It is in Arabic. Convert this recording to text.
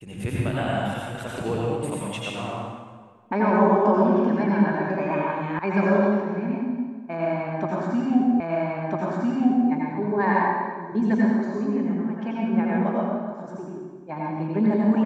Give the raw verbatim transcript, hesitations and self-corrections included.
لكن الفيلم انا دخلت جوه الاوضه فكنتش طبعا. ايوه هو طويل كمان على فكره، يعني عايزه اقول لك كمان آه تفاصيله آه تفاصيله يعني هو ميزه في التصوير ان هم كانوا بيعملوا ادق تفاصيل، يعني جايبين لك كل